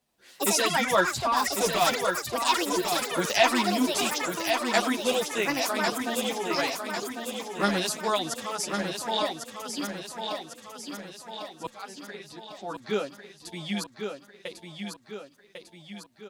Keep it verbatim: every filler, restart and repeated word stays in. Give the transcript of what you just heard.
It says you are talked about with every new teacher, with every every little thing, every little thing. Remember, this world is constant. Remember, this world is constant. Remember, this world is constant. Remember, this world is what God has created for good, to be used good, to be used good, to be used good.